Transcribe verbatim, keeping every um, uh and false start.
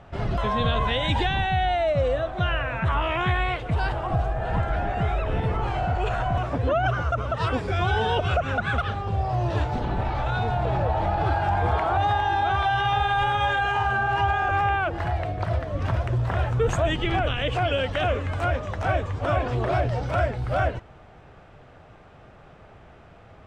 조심하세요. Stikker vi meg i løket? Hei, hei, hei, hei, hei, hei.